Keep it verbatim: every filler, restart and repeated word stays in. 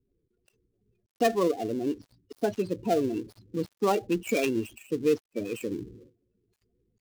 Several elements, such as opponents, were slightly changed for this version.